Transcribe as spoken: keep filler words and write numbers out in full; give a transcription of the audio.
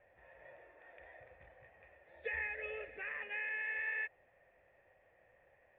Jerusalem!